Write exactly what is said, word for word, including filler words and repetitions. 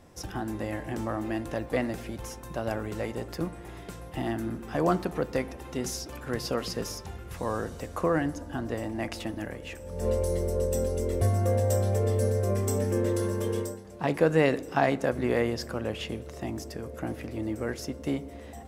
and their environmental benefits that are related to. Um, I want to protect these resources for the current and the next generation. I got the I W A scholarship thanks to Cranfield University.